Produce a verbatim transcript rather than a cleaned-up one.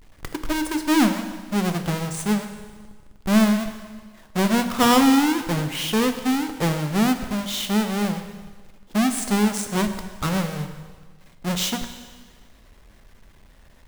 The princess went over the door said, and whether calling or shaking or weak and shiver, he still slept on, and shook